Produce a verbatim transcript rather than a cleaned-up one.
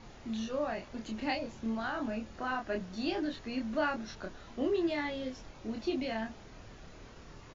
Джой, у тебя есть мама и папа, дедушка и бабушка. У меня есть, у тебя.